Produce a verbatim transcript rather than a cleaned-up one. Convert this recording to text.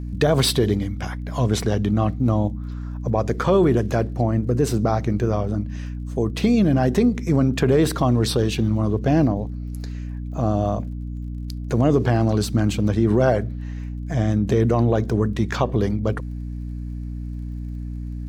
devastating impact. Obviously, I did not know about the COVID at that point, but this is back in two thousand fourteen. And I think even today's conversation in one of the panel, uh, the one of the panelists mentioned that he read, and they don't like the word decoupling, but